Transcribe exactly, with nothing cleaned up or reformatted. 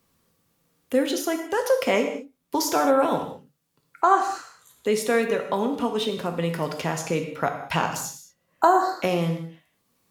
They were just like, that's okay. We'll start our own. Oh. They started their own publishing company called Cascade Press. Oh. And